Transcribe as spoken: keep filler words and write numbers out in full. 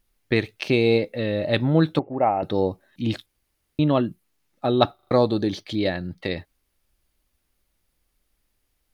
Perché, ehm, è molto curato il fino al all'approdo del cliente.